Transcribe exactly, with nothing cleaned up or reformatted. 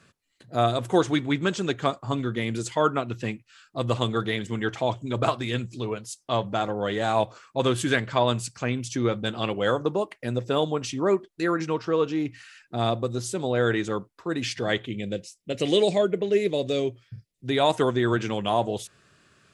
Uh, of course, we've, we've mentioned the Hunger Games. It's hard not to think of the Hunger Games when you're talking about the influence of Battle Royale, although Suzanne Collins claims to have been unaware of the book and the film when she wrote the original trilogy, uh, but the similarities are pretty striking, and that's that's a little hard to believe, although the author of the original novels